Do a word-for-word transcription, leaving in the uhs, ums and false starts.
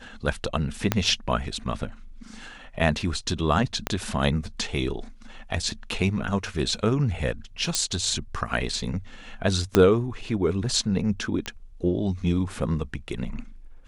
left unfinished by his mother, and he was delighted to find the tale, as it came out of his own head, just as surprising as though he were listening to it all new from the beginning.